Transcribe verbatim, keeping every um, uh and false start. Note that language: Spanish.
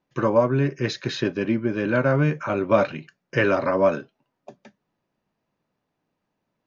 Probable es que se derive del árabe al-barri, el arrabal.